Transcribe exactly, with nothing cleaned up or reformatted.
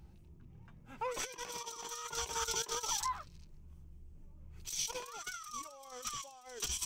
Your fart.